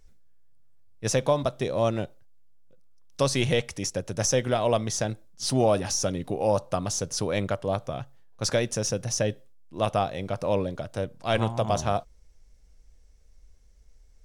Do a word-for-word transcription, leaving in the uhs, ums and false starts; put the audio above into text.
Ja se kombatti on tosi hektistä, että tässä ei kyllä olla missään suojassa niin kuin oottamassa, että sun enkat lataa. Koska itse asiassa tässä ei lataa enkat ollenkaan. Että ainut Aa. tapa saada